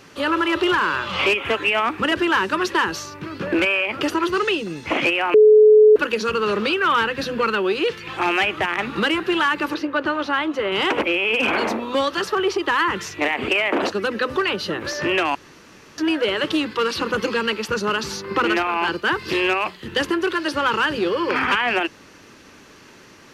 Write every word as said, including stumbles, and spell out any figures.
I a la Maria Pilar? Sí, sóc jo. Maria Pilar, com estàs? Bé. Que estaves dormint? Sí, home. Perquè és hora de dormir, no? Ara que és un quart de vuit? Home, i tant. Maria Pilar, que fa cinquanta-dos anys, eh? Sí. Doncs moltes felicitats. Gràcies. Escolta'm, que em coneixes? No. Tens ni idea de qui podes sort a trucar en aquestes hores per despertar-te? No. No. T'estem trucant des de la ràdio. Ah, doncs...